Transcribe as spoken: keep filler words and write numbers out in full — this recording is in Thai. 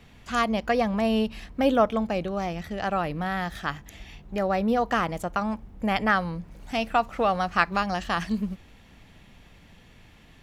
ชาติเนี่ยก็ยังไม่ไม่ลดลงไปด้วยก็คืออร่อยมากค่ะเดี๋ยวไว้มีโอกาสเนี่ยจะต้องแนะนำให้ครอบครัวมาพักบ้างแล้วค่ะ